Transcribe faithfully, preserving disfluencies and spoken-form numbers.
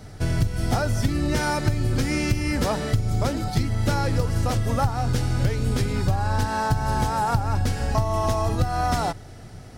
Asinha bem viva, bandita e ouça pular, bem viva. Olá.